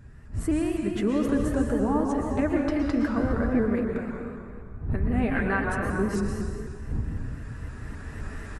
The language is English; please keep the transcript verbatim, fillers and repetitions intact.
See, the jewels that stud the walls have every tint and color of your rainbow, and they are not so elusive.